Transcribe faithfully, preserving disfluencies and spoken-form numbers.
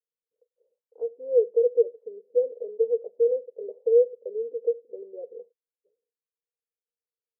Ha sido deporte de exhibición en dos ocasiones en los Juegos Olímpicos de Invierno.